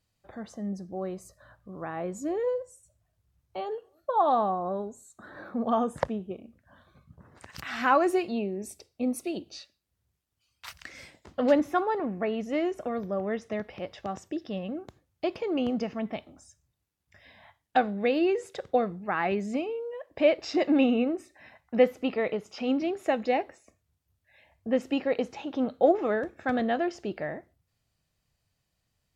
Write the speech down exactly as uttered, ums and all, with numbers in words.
person's voice rises and falls while speaking. How is it used in speech? When someone raises or lowers their pitch while speaking, it can mean different things. A raised or rising pitch means the speaker is changing subjects, the speaker is taking over from another speaker,